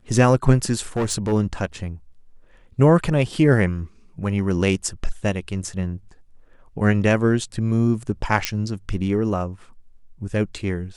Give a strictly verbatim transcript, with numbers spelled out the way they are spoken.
His eloquence is forcible and touching, nor can I hear him when he relates a pathetic incident, or endeavors to move the passions of pity or love, without tears.